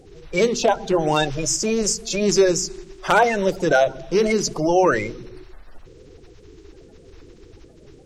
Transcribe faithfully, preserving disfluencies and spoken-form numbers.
In chapter one, he sees Jesus high and lifted up in his glory.